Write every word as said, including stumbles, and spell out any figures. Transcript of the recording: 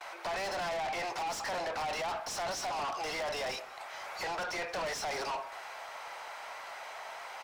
പരേതനായ എൻ ഭാസ്കരന്റെ ഭാര്യ സരസമ്മ നിര്യാതയായി. എൺപത്തിയെട്ട് വയസ്സായിരുന്നു.